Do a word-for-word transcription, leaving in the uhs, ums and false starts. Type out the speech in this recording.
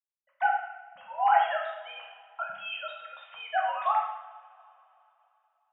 aidosti kiinnostunut siitä olla